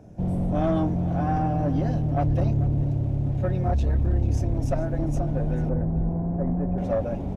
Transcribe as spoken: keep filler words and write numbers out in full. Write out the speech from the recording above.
Um, uh, yeah, I think pretty much every single Saturday and Sunday they're there taking pictures all day.